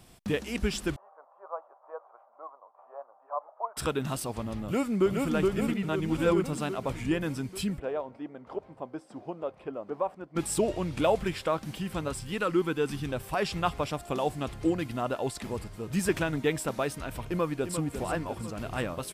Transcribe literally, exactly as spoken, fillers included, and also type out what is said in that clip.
Der epischste ultra den Hass aufeinander. Löwen mögen Löwen vielleicht individuell Animaliter sein, aber Hyänen sind Teamplayer und leben in Gruppen von bis zu hundert Killern. Bewaffnet mit so unglaublich starken Kiefern, dass jeder Löwe, der sich in der falschen Nachbarschaft verlaufen hat, ohne Gnade ausgerottet wird. Diese kleinen Gangster beißen einfach immer wieder immer zu, wieder vor allem auch in seine Eier. Was